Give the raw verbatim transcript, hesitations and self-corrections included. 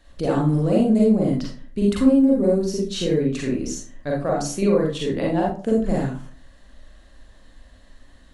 Down the lane they went, between the rows of cherry trees, across the orchard and up the path.